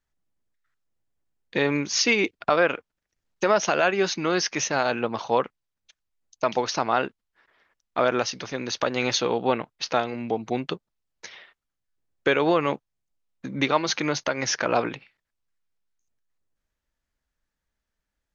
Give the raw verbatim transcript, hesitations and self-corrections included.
Em, sí, a ver, tema salarios no es que sea lo mejor, tampoco está mal. A ver, la situación de España en eso, bueno, está en un buen punto, pero bueno, digamos que no es tan escalable.